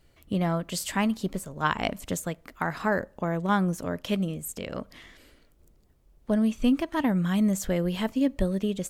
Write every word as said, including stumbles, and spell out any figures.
you know, just trying to keep us alive, just like our heart or lungs or kidneys do. When we think about our mind this way, we have the ability to